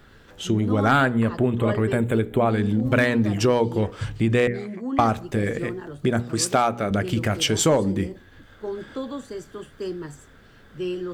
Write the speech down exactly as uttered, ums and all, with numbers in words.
sui guadagni, appunto la proprietà intellettuale, il brand, il gioco, l'idea parte viene acquistata da chi caccia i soldi.